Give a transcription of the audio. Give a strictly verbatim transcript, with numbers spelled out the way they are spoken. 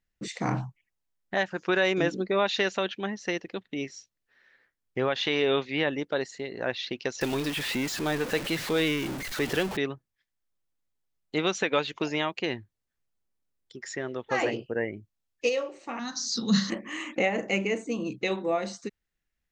buscar. É, foi por aí mesmo que eu achei essa última receita que eu fiz. Eu achei, eu vi ali, parecia, achei que ia ser muito difícil, mas até que foi, foi tranquilo. E você gosta de cozinhar o quê? O que que você andou fazendo Aí, por aí? eu faço, é, é que assim, eu gosto.